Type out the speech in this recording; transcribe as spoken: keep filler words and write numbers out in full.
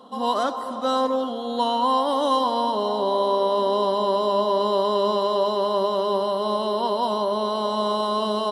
الله أكبر الله